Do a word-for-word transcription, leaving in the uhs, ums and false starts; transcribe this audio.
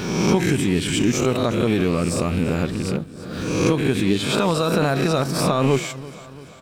Çok kötü geçmişti. üç dört dakika veriyorlardı sahnede herkese. Çok kötü geçmişti ama zaten herkes artık sarhoş.